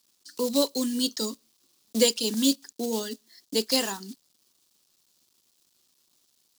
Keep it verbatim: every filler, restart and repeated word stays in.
hubo un mito de que Mick Wall de Kerrang!